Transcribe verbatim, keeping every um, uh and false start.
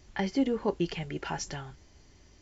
I still do hope it can be passed down.